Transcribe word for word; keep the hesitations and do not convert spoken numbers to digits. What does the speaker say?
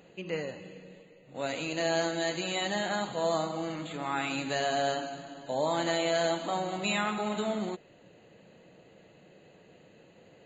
وإلى مدين أخاهم شعيبا قال يا قوم اعبدوا الله